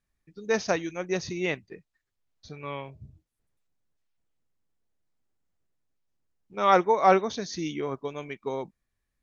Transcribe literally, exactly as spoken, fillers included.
un desayuno al día siguiente. Eso no, no, algo, algo sencillo, económico.